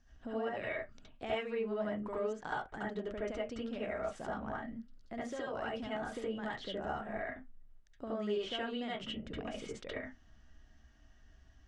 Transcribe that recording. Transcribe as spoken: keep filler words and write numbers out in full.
However, every woman grows up under the protecting care of someone, and so I cannot say much about her. Only it shall be mentioned to my sister.